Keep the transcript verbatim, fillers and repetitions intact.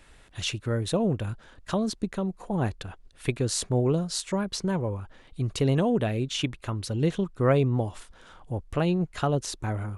As she grows older, colours become quieter, figures smaller, stripes narrower, until in old age she becomes a little grey moth or plain coloured sparrow.